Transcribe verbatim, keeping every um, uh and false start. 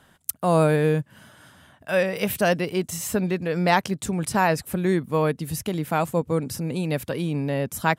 Og øh, øh, efter et, et sådan lidt mærkeligt tumultarisk forløb, hvor de forskellige fagforbund sådan en efter en øh, trak